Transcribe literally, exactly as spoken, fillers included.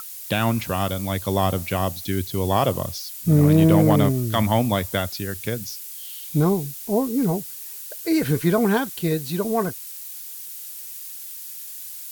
downtrodden like a lot of jobs do to a lot of us. You know, mm. and you don't want to come home like that to your kids. No. Or, you know, if, if you don't have kids, you don't want to